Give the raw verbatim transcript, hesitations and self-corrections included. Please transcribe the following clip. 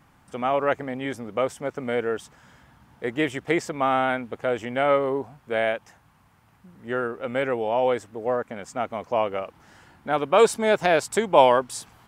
So I would recommend using the Bow-Smith emitters. It gives you peace of mind because you know that your emitter will always work and it's not going to clog up. Now the Bow-Smith has two barbs.